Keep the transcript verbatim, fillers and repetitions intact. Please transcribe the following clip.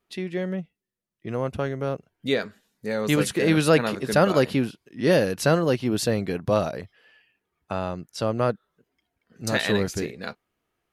to you, Jeremy? You know what I'm talking about? Yeah, yeah. It was he was. Like, he was like. Kind of it sounded like he was. Yeah, it sounded like he was saying goodbye. Um. So I'm not. Not to sure N X T, if it. No.